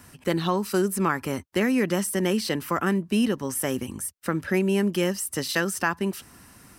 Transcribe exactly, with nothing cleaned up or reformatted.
Then Whole Foods Market. They're your destination for unbeatable savings, from premium gifts to show-stopping... F-